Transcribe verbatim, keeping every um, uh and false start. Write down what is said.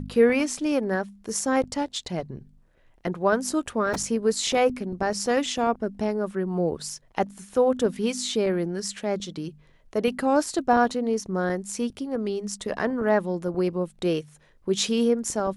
Curiously enough, the sight touched Haddon, and once or twice he was shaken by so sharp a pang of remorse at the thought of his share in this tragedy that he cast about in his mind seeking a means to unravel the web of death which he himself